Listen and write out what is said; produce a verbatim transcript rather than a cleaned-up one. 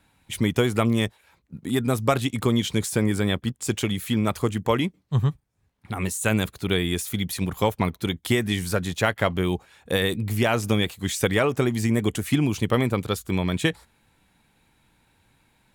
I to jest dla mnie jedna z bardziej ikonicznych scen jedzenia pizzy, czyli film Nadchodzi Poli. Mhm. Mamy scenę, w której jest Philip Seymour Hoffman, który kiedyś za dzieciaka był e, gwiazdą jakiegoś serialu telewizyjnego czy filmu, już nie pamiętam teraz w tym momencie.